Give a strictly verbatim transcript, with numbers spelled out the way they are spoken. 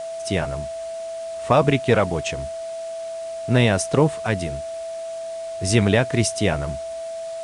Тьяном. Фабрики рабочим. Неостров один. Земля крестьянам.